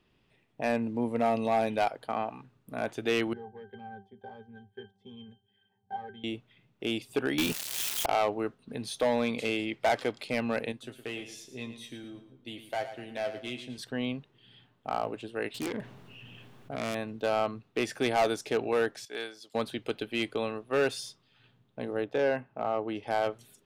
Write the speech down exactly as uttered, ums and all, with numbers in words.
and moving online dot com. Uh, today we are working on a two thousand fifteen Audi A three. Uh, we're installing a backup camera interface into the factory navigation screen, uh, which is right here. And um, basically how this kit works is once we put the vehicle in reverse, like right there, uh, we have